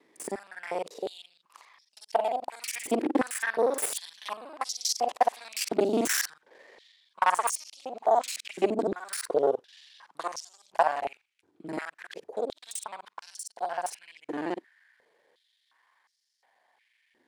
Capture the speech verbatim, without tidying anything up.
né, que eu sempre pensado assim, então a gente tem que falar sobre isso, mas acho que eu gosto de ver mudança bastante, né, porque cultos são uma parte da racionalidade.